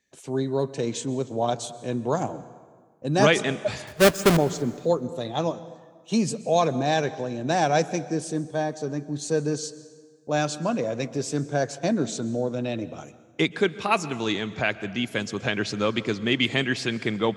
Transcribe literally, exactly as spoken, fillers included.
three rotation with Watts and Brown. And that's, right, and that's the most important thing. I don't, he's automatically in that. I think this impacts, I think we said this last Monday, I think this impacts Henderson more than anybody. It could positively impact the defense with Henderson, though, because maybe Henderson can go